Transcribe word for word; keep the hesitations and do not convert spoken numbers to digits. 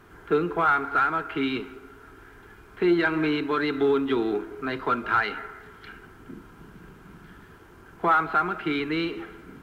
ถึงความสามัคคีที่ยังมีบริบูรณ์อยู่ในคนไทยความสามัคคีนี้